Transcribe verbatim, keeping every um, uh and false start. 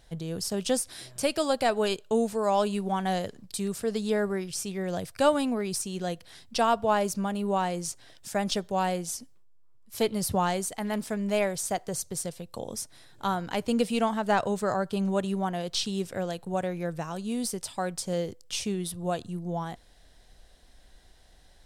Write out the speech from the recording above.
do. So just take a look at what overall you want to do for the year, where you see your life going, where you see like job wise, money wise, friendship wise, fitness wise, and then from there set the specific goals. Um, I think if you don't have that overarching, what do you want to achieve, or like what are your values, it's hard to choose what you want.